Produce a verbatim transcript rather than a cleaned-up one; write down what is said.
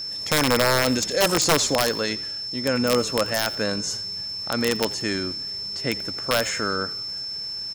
turn it on just ever so slightly, you're going to notice what happens. I'm able to take the pressure